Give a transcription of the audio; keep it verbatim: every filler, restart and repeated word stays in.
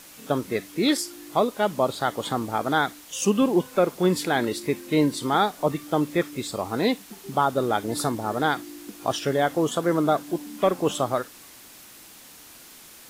क्रम तेत्तीस हल्का वर्षाको सम्भावना। सुदूर उत्तर क्वीन्सल्यान्ड स्थित केन्समा अधिकतम तेत्तीस रहने, बादल लाग्ने सम्भावना। अस्ट्रेलियाको सबैभन्दा उत्तरको शहर